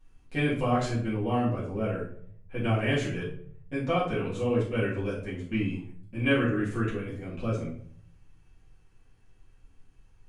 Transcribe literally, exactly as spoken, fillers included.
Kenneth Fox had been alarmed by the letter, had not answered it, and thought that it was always better to let things be, and never to refer to anything unpleasant.